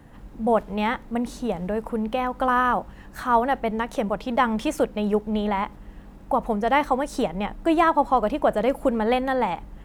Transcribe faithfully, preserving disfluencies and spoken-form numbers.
บทเนี้ยมันเขียนโดยคุณแก้วกล้าวเขาเนี่ยเป็นนักเขียนบทที่ดังที่สุดในยุคนี้แล้วกว่าผมจะได้เขามาเขียนเนี่ยก็ยากพอๆกับที่กว่าจะได้คุณมาเล่นนั่นแหละ